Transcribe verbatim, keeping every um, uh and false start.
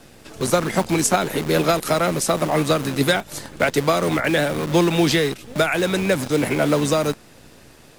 وصدر الحكم لصالحي بإلغاء القرار اللي صادر عن وزارة الدفاع باعتباره معناه ظلم وجير، ما على من نفذه نحن لوزارة